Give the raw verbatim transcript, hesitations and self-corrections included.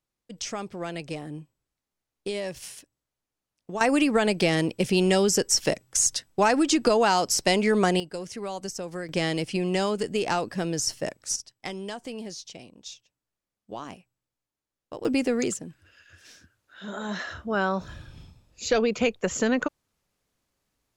would Trump run again if... Why would he run again if he knows it's fixed? Why would you go out, spend your money, go through all this over again if you know that the outcome is fixed and nothing has changed? Why? What would be the reason? Uh, well, shall we take the cynical?